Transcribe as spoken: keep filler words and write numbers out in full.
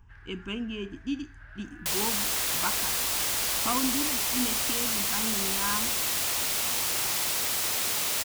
e bangeji ɗiɗi ɗi bobu baka fawndiri ina kewi bangiyam